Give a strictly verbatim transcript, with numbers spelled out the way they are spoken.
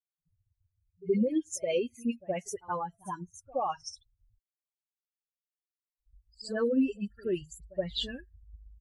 The nil space we press with our thumbs crossed. Slowly increase the pressure